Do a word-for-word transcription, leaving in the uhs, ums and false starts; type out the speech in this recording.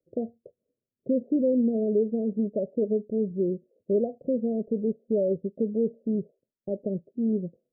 que Philémon les invite à se reposer et leur présente des sièges que Baucis, attentive